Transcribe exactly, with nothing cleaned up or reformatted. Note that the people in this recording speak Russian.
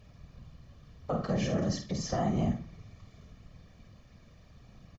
Покажи расписание.